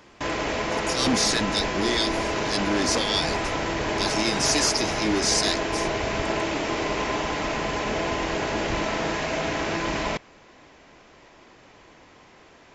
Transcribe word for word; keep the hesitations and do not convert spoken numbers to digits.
Tom said that Rio had resigned, but he insisted he was sacked.